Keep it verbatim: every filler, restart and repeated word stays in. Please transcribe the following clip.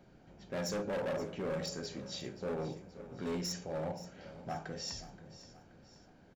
Spencer bought barbecue oysters with chipotle glaze for Marcus.